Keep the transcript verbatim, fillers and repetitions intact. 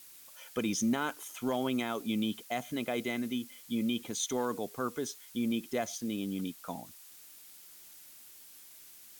but he's not throwing out unique ethnic identity, unique historical purpose, unique destiny, and unique calling.